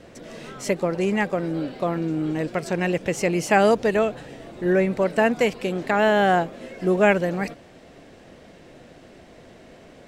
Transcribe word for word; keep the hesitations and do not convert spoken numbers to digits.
Se coordina con, con el personal especializado, pero lo importante es que en cada lugar de nuestro